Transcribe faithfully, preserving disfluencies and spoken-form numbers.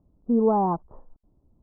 He laughed.